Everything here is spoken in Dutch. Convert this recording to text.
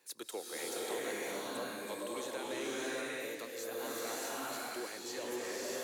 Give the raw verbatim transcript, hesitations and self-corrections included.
betrokken heet dat dan. En wat, wat bedoelen ze daarmee? Dan is de aanvraag door hen zelf.